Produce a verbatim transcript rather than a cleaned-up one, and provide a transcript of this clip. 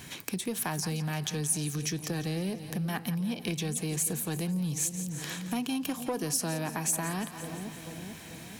که توی فضای مجازی وجود داره به معنی اجازه استفاده نیست، مگه اینکه خود صاحب اثر